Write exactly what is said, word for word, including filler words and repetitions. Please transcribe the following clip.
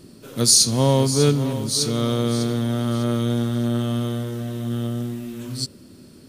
أصحاب الحسين.